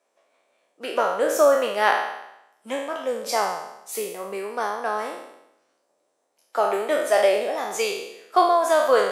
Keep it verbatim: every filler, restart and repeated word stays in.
Bị bỏ nước sôi mình ạ. À. Nước mắt lưng tròng, dì nó mếu máo nói. Còn đứng đực ra đấy nữa làm gì, không mau ra vườn